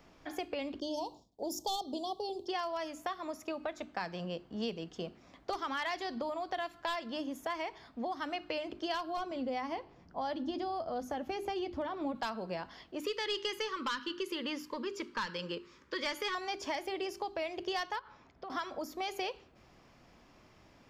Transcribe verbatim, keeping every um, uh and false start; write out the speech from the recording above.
से पेंट की है उसका बिना पेंट किया हुआ हिस्सा हम उसके ऊपर चिपका देंगे। ये देखिए, तो हमारा जो दोनों तरफ का ये हिस्सा है वो हमें पेंट किया हुआ मिल गया है और ये जो सरफेस है ये थोड़ा मोटा हो गया। इसी तरीके से हम बाकी की सीडीज को भी चिपका देंगे। तो जैसे हमने छह सीडीज को पेंट किया था तो हम उसमें से